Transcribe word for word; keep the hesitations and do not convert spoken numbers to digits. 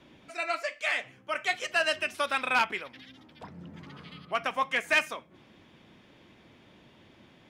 No sé qué. ¿Por qué quitas el texto tan rápido? What the fuck, ¿qué es eso?